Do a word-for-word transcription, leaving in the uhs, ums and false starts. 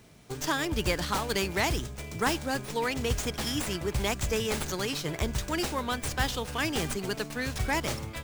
Time to get holiday ready. Right Rug Flooring makes it easy with next day installation and twenty-four month special financing with approved credit.